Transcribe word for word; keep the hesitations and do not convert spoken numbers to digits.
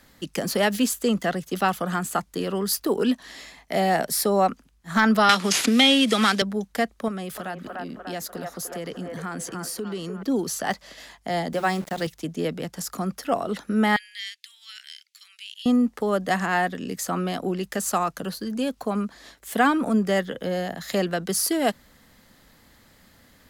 Så jag visste inte riktigt varför han satt i rullstol. Så han var hos mig, de hade bokat på mig för att jag skulle justera in hans insulindoser. Det var inte riktigt diabeteskontroll. Men då kom vi in på det här liksom med olika saker. Och så det kom fram under själva besöket.